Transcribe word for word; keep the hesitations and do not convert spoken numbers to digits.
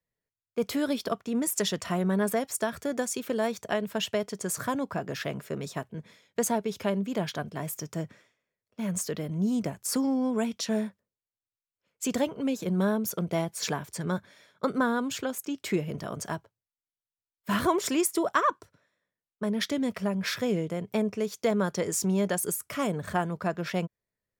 Der töricht optimistische Teil meiner selbst dachte, dass sie vielleicht ein verspätetes Chanukka-Geschenk für mich hatten, weshalb ich keinen Widerstand leistete. »Lernst du denn nie dazu, Rachel?« Sie drängten mich in Moms und Dads Schlafzimmer, und Mom schloss die Tür hinter uns ab. »Warum schließt du ab?« Meine Stimme klang schrill, denn endlich dämmerte es mir, dass es kein Chanukka-Geschenk